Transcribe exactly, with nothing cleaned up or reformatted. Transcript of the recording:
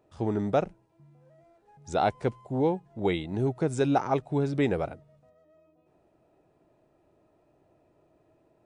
خون امبر زأكبكو وي نهوكت زلع عالكو هزبين برن